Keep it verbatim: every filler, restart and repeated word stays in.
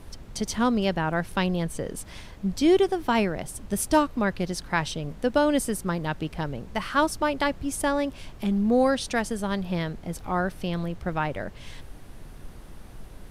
to tell me about our finances. Due to the virus, the stock market is crashing, the bonuses might not be coming, the house might not be selling, and more stress is on him as our family provider.